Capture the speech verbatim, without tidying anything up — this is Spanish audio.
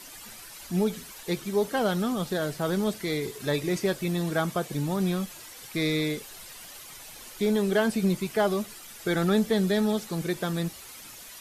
muy equivocada, ¿no? O sea, sabemos que la iglesia tiene un gran patrimonio, que tiene un gran significado, pero no entendemos concretamente